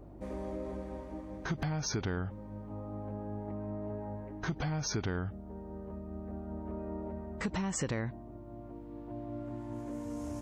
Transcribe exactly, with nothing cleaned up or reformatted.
capacitor, capacitor, capacitor.